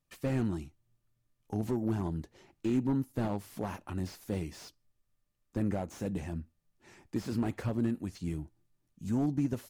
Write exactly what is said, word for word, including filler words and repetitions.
Family. Overwhelmed, Abram fell flat on his face. Then God said to him, "This is my covenant with you. You'll be the